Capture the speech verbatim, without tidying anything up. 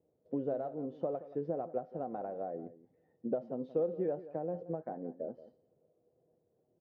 Usarà d'un sol accés a la plaça de Maragall, d'ascensors i d'escales mecàniques.